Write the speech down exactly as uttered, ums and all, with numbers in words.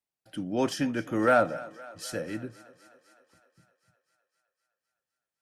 "To watching the Koran," he said.